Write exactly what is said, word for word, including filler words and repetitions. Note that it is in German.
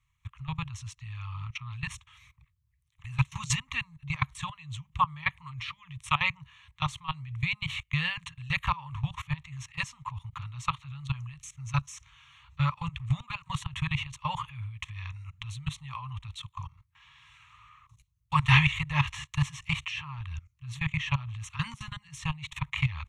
Knobbe, das ist der Journalist, der sagt, wo sind denn die Aktionen in Supermärkten und Schulen, die zeigen, dass man mit wenig Geld lecker und hochwertiges Essen kochen kann? Das sagt er dann so im letzten Satz. Und Wohngeld muss natürlich jetzt auch erhöht werden. Das müssen ja auch noch dazu kommen. Und da habe ich gedacht, das ist echt schade. Das ist wirklich schade. Das Ansinnen ist ja nicht verkehrt.